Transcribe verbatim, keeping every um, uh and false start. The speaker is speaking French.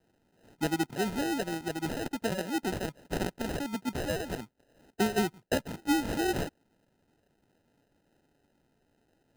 il y avait des projets, il y avait, il y avait des choses qui étaient réalisées, ça fait beaucoup de choses. Et, et être ouvert